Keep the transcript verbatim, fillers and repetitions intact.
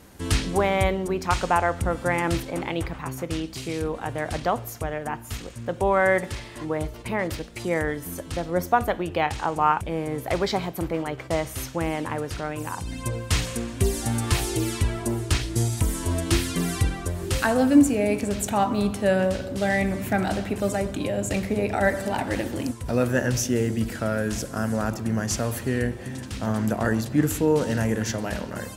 When we talk about our programs in any capacity to other adults, whether that's with the board, with parents, with peers, the response that we get a lot is, I wish I had something like this when I was growing up. I love M C A because it's taught me to learn from other people's ideas and create art collaboratively. I love the M C A because I'm allowed to be myself here. Um, the art is beautiful and I get to show my own art.